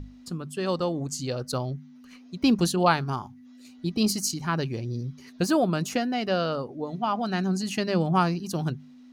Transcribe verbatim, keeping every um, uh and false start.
怎么最后都无疾而终？一定不是外貌，一定是其他的原因。可是我们圈内的文化或男同志圈内文化一种很